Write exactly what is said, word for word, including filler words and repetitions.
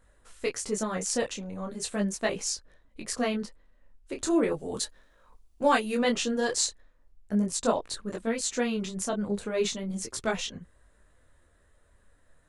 fixed his eyes searchingly on his friend's face, exclaimed, "Victoria Ward? Why, you mentioned that—" and then stopped, with a very strange and sudden alteration in his expression.